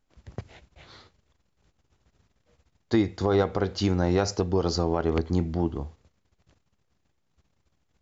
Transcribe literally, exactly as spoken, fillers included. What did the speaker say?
ты твоя противная я с тобой разговаривать не буду